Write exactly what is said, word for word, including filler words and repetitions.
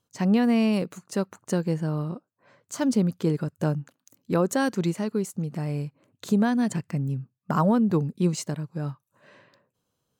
작년에 북적북적에서 참 재밌게 읽었던 여자 둘이 살고 있습니다의 김하나 작가님, 망원동 이웃이더라고요.